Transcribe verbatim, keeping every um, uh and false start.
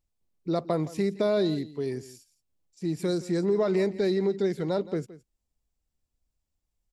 la pancita y pues si, si es muy valiente y muy tradicional, pues